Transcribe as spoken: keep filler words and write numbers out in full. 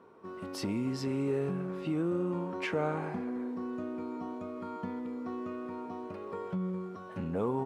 It's easy if you try. And no